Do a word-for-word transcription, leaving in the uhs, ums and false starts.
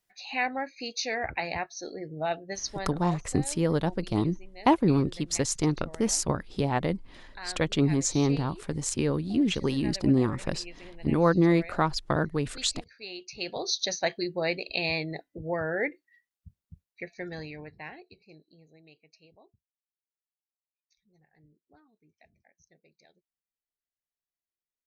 camera feature, I absolutely love this one. The wax and seal it up again. Everyone keeps a stamp of this sort, he added, stretching his hand out for the seal usually used in the office, an ordinary crossbarred wafer stamp. We can create tables just like we would in Word. If you're familiar with that, you can easily make a table. I'm gonna un well, I'll leave that there. It's no big deal.